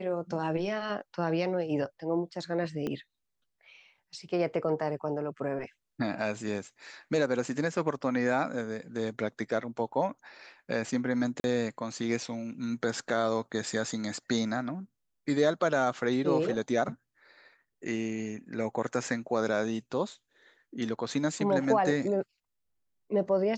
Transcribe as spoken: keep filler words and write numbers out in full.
pero todavía, todavía no he ido. Tengo muchas ganas de ir. Así que ya te contaré cuando lo pruebe. Así es. Mira, pero si tienes oportunidad de, de- de practicar un poco, eh, simplemente consigues un, un pescado que sea sin espina, ¿no? Ideal para freír o Sí, filetear. Y lo cortas en cuadraditos y lo cocinas ¿como cuál? simplemente. ¿Me, me podrías